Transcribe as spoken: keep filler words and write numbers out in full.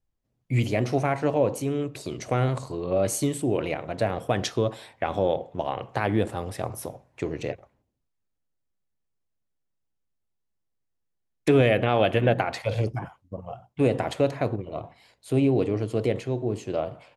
羽田出发之后，经品川和新宿两个站换车，然后往大岳方向走，就是这样。对，那我真的打车是打多了，对，打车太贵了，所以我就是坐电车过去的。